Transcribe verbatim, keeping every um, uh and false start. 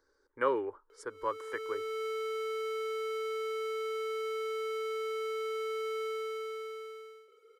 No, said Blood thickly.